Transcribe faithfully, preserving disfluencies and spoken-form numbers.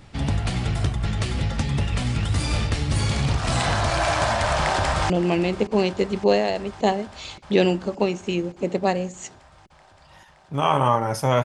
Normalmente con este tipo de amistades yo nunca coincido. ¿Qué te parece? No, no, no, eso